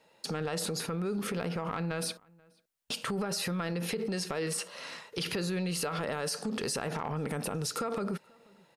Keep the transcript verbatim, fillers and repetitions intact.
mein Leistungsvermögen vielleicht auch anders. Ich tue was für meine Fitness, weil es, ich persönlich sage, ja, es gut ist, einfach auch ein ganz anderes Körpergefühl.